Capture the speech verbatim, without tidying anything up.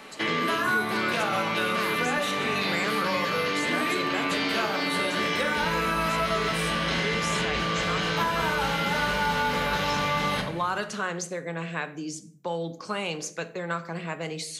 A lot of times they're going to have these bold claims, but they're not going to have any